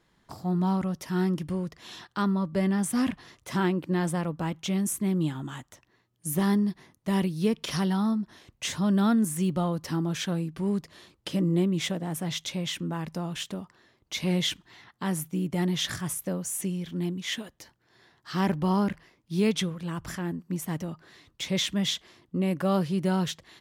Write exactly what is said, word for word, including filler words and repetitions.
خمار و تنگ بود، اما به نظر تنگ نظر و بدجنس نمی آمد. زن در یک کلام چنان زیبا و تماشایی بود که نمی شد ازش چشم برداشت و چشم از دیدنش خسته و سیر نمی شد. هر بار یه جور لبخند می زد و چشمش نگاهی داشت